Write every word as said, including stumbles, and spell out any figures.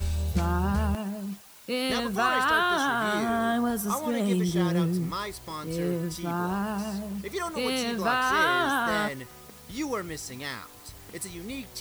Now, before I start this review, I, I want to give a shout out to my sponsor, T-Blocks. If you don't know what T-Blocks is, then you are missing out. It's a unique